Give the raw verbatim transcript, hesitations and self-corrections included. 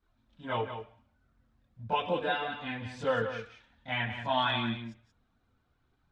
you know, buckle down and search and find